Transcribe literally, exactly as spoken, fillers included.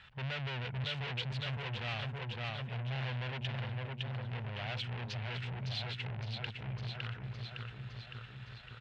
Remember that remember that remember God, remember God, and never, never, never, never, never, never, last words, last words, last words, last words, last words, last words.